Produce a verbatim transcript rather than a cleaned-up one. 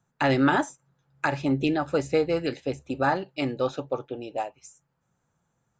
Además, Argentina fue sede del festival en dos oportunidades.